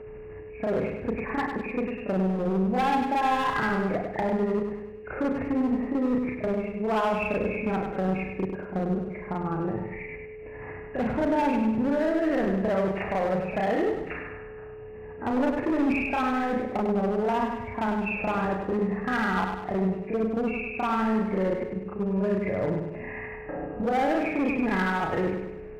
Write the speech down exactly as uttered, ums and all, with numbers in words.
So the catfish from Rwanda and a cooking soup as well, so it's not going to become tarnished. The Huda Brunnenbill telescope. And looking inside on the left hand side, we have a double-sided griddle. Where it is now is